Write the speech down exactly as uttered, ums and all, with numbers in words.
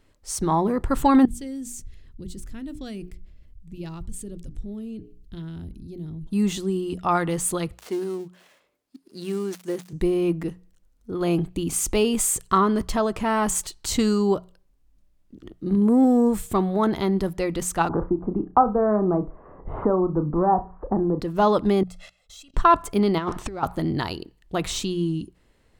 smaller performances, which is kind of like the opposite of the point. Uh, you know, usually artists like to use this big, lengthy space on the telecast to move from one end of their discography to the other and like show the breadth and the development. She popped in and out throughout the night. Like she